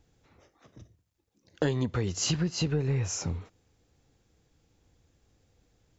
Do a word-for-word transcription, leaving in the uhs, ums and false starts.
а не пойти бы тебе лесом